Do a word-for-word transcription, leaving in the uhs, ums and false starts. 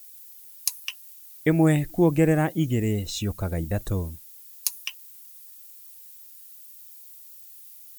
Ĩmwe kuongerera igĩrĩ ciũkaga ithatũ.